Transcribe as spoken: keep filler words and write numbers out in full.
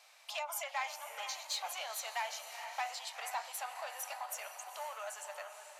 que a ansiedade não deixa a gente fazer. A ansiedade faz a gente prestar atenção em coisas que aconteceram no futuro, às vezes até